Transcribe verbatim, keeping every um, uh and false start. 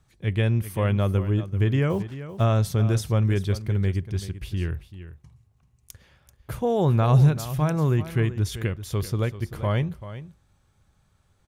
again for another video. Uh, so in this one, we are just going to make it disappear. Cool, now let's finally create the script. So select the coin.